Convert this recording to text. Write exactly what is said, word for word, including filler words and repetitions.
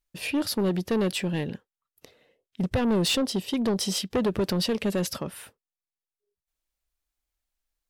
Fuir son habitat naturel. Il permet aux scientifiques d'anticiper de potentielles catastrophes.